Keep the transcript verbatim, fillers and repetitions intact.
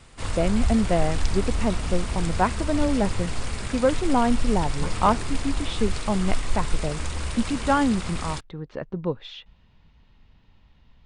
Then and there, with a pencil on the back of an old letter, he wrote a line to Lavvy asking him to shoot on next Saturday, and to dine with him afterwards at the Bush.